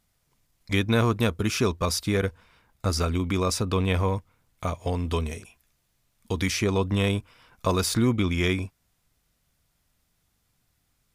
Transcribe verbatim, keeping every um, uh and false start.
Jedného dňa prišiel pastier a zaľúbila sa do neho a on do nej. Odišiel od nej, ale sľúbil jej,